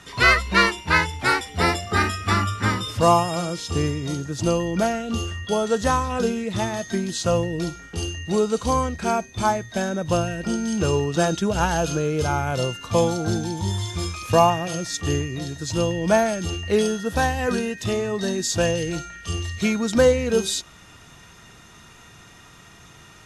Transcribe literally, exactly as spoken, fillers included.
Frosty the Snowman was a jolly happy soul, with a corncob pipe and a button nose and two eyes made out of coal. Frosty the Snowman is a fairy tale, they say. He was made of